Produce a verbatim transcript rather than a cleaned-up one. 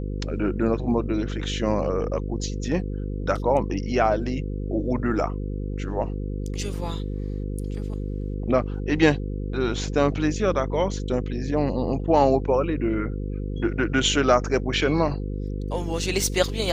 de, de notre mode de réflexion euh, quotidien, d'accord, et y aller au-delà, tu vois. Je vois, je vois. Non, eh bien, euh, c'était un plaisir, d'accord, c'était un plaisir, on, on pourra en reparler de, de, de, de cela très prochainement. Oh, bon, je l'espère bien.